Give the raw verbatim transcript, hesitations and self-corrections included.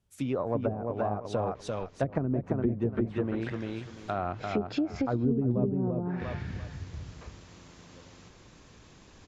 feel of that a lot. So, so that kind of makes a big difference for me. For me, uh, uh, I really love, love.